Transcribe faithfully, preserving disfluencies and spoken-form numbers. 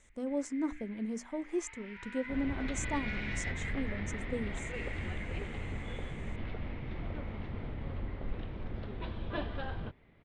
There was nothing in his whole history to give him an understanding of such feelings as these.